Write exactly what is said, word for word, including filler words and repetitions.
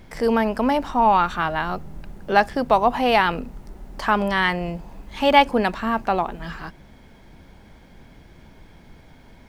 คือมันก็ไม่พอค่ะแล้วแล้วคือปอก็พยายามทำงานให้ได้คุณภาพตลอดนะคะ